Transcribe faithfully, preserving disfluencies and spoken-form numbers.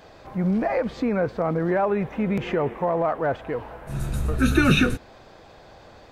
You may have seen us on the reality T V show Car Lot Rescue. Just do a ship.